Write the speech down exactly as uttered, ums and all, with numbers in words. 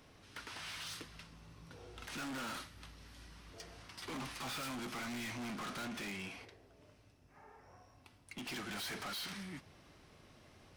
Laura, bueno, pasó algo que para mí es muy importante y, y quiero que lo sepas.